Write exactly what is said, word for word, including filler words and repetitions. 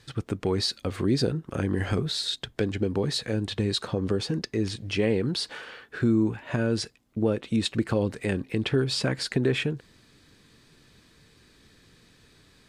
With the Voice of Reason. I'm your host, Benjamin Boyce, and today's conversant is James, who has what used to be called an intersex condition.